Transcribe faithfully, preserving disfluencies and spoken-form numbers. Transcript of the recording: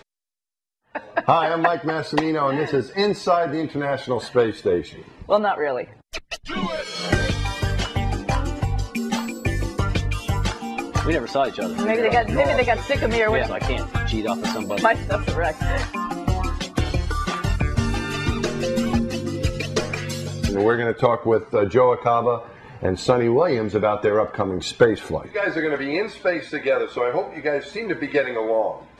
Hi, I'm Mike Massimino, and this is Inside the International Space Station. Well, not really. Do it! We never saw each other. Maybe they got maybe they got sick of me or yeah, so I can't cheat off of somebody. My stuff's a wreck. We're going to talk with uh, Joe Acaba and Sonny Williams about their upcoming space flight. You guys are going to be in space together, so I hope you guys seem to be getting along.